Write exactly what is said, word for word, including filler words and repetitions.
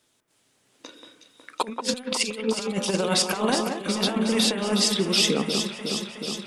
Com més gran sigui el diàmetre de l'escala, més àmplia serà la distribució.